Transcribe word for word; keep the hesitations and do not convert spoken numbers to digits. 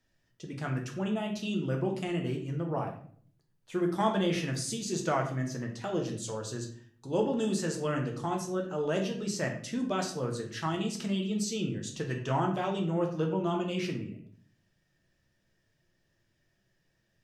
to become the twenty nineteen Liberal candidate in the riding. Through a combination of CSIS documents and intelligence sources, Global News has learned the consulate allegedly sent two busloads of Chinese-Canadian seniors to the Don Valley North Liberal nomination meeting.